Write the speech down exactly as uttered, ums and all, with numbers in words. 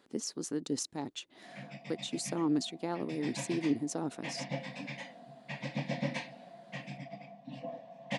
This was the dispatch which you saw Mister Galloway receive in his office.